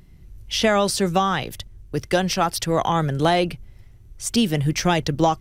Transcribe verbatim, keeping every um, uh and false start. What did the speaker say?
Cheryl survived, with gunshots to her arm and leg. Stephen, who tried to block